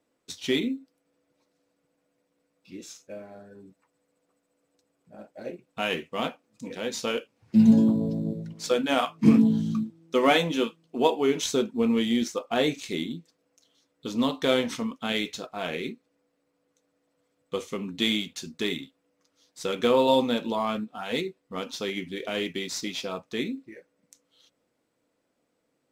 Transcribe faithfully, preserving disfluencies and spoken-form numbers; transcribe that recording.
J? Yes. Uh, uh, A. A, right? Okay, yeah. so so now the range of what we're interested in when we use the A key is not going from A to A, but from D to D. So go along that line A, right? So you do A, B, C sharp, D. Yeah.